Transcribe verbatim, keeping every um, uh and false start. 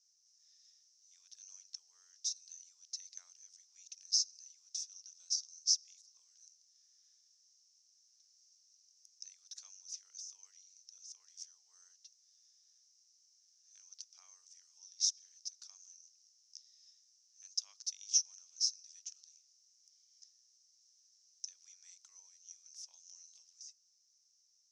You would anoint the words, and that you would take out every weakness, and that you would fill the vessel and speak, Lord, and that you would come with your authority, the authority of your word, and with the power of your Holy Spirit to come and, and talk to each one of us individually, that we may grow in you and fall more in love with you.